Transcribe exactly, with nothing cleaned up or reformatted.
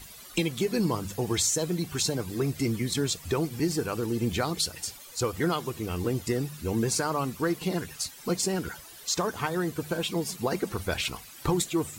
In a given month, over seventy percent of LinkedIn users don't visit other leading job sites. So if you're not looking on LinkedIn, you'll miss out on great candidates like Sandra. Start hiring professionals like a professional. Post your